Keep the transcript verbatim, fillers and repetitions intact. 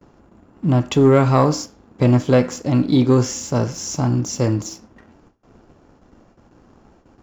Natura House Panaflex and Ego Sunsense